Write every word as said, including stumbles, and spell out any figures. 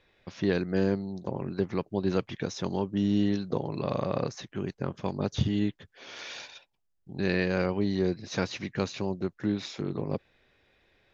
elle-même, dans le développement des applications mobiles, dans la sécurité informatique. Et euh, oui, il y a des certifications de plus euh, dans la